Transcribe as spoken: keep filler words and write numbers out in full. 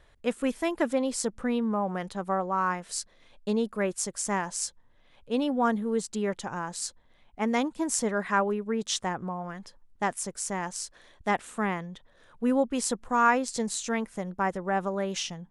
If we think of any supreme moment of our lives, any great success, anyone who is dear to us, and then consider how we reached that moment, that success, that friend, we will be surprised and strengthened by the revelation